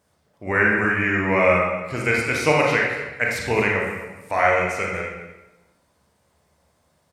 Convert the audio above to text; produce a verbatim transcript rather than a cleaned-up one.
Where were you, because uh, there's, there's so much like exploding of violence and